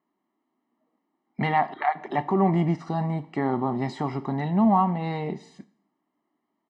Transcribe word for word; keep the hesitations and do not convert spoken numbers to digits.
Mais la, la- la Colombie-Britannique, euh, bon, bien sûr, je connais le nom, hein, mais